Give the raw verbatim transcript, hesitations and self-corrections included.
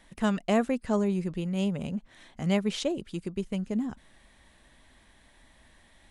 Come every color you could be naming and every shape you could be thinking up.